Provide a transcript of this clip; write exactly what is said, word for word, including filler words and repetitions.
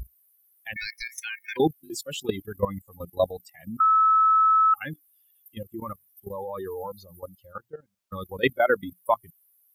And I hope, especially if you're going from like level ten, five, you know, if you want to blow all your orbs on one character, you're like, well, they better be fucking